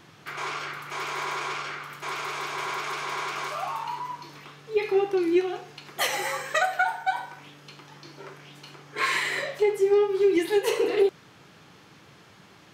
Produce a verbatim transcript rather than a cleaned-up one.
Я кого-то убила. Я тебя убью, если ты...